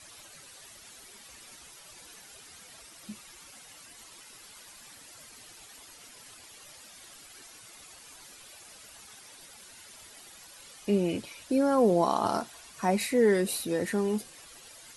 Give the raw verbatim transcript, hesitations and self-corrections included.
嗯，因为我还是学生